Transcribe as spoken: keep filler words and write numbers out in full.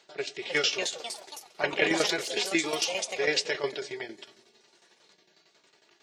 prestigioso han querido ser testigos de este acontecimiento.